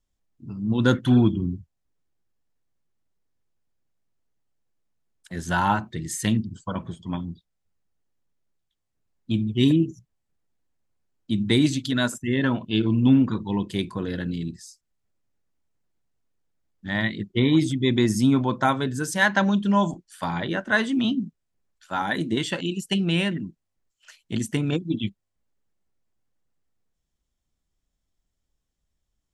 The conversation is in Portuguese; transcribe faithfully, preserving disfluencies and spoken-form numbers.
Muda tudo. Exato, eles sempre foram acostumados. E desde, e desde que nasceram, eu nunca coloquei coleira neles, né? E desde bebezinho eu botava eles assim, ah, tá muito novo. Vai atrás de mim. Vai, deixa, eles têm medo. Eles têm medo de